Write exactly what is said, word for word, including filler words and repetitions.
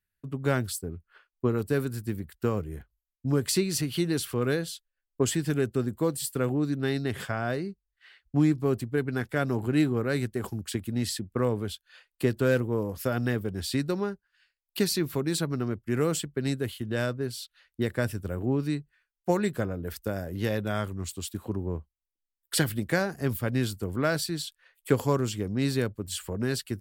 του γκάνγκστερ που ερωτεύεται τη Βικτόρια. Μου εξήγησε χίλιες φορές πως ήθελε το δικό της τραγούδι να είναι high. Μου είπε ότι πρέπει να κάνω γρήγορα γιατί έχουν ξεκινήσει οι πρόβες και το έργο θα ανέβαινε σύντομα και συμφωνήσαμε να με πληρώσει πενήντα χιλιάδες για κάθε τραγούδι. Πολύ καλά λεφτά για ένα άγνωστο στιχουργό. Ξαφνικά εμφανίζεται ο Βλάσης και ο χώρος γεμίζει από τις φωνές και